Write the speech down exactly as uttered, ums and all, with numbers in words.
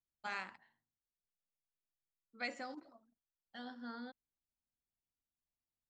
Lá. Vai ser um. Aham.